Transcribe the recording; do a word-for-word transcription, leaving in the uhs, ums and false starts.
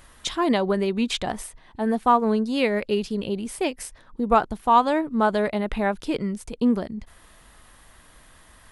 China when they reached us, and the following year, eighteen eighty-six, we brought the father, mother, and a pair of kittens to England.